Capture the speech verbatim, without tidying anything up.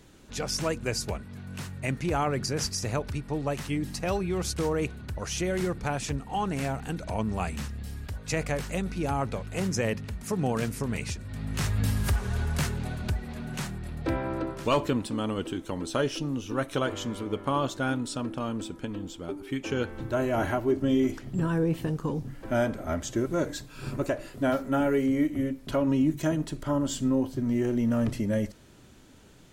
Just like this one. N P R exists to help people like you tell your story or share your passion on air and online. Check out n p r dot n z for more information. Welcome to Manawatu Conversations, recollections of the past and sometimes opinions about the future. Today I have with me Nairi Finkel. And I'm Stuart Burks. Okay, now Nairi, you, you told me you came to Palmerston North in the early nineteen eighties.